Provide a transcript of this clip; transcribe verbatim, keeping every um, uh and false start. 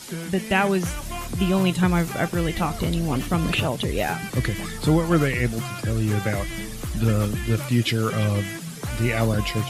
but that was the only time I've, I've really talked to anyone from the shelter, yeah. Okay, so what were they able to tell you about the the future of the Allied Church